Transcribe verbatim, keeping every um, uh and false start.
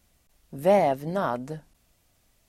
vävnad,